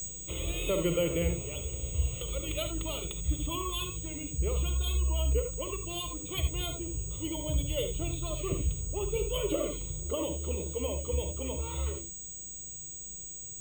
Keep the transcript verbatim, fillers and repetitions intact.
Have a good night, Dan. Yeah. I need everybody. Control the line of scrimmage. Yep. Shut down the run. Yep. Run the ball. Protect Matthew. We gonna win the game. Turn it off. One, two, three. Turn. Come on, come on, come on, come on, come on.